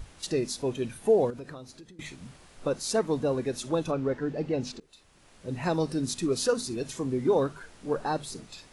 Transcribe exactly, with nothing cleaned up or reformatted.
States voted for the Constitution, but several delegates went on record against it, and Hamilton's two associates from New York were absent.